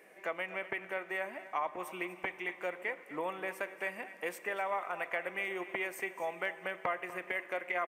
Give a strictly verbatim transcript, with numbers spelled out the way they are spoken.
Comment में pin कर दिया है, आप उस लिंक पे क्लिक करके लोन ले सकते हैं। इसके अलावा अनअकैडमी यूपीएससी कॉम्बैट में पार्टिसिपेट करके आप